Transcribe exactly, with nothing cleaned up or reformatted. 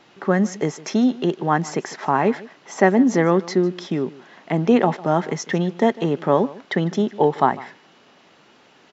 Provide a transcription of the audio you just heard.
sequence is T eight one six five seven zero two Q and date of birth is twenty-third April twenty oh five.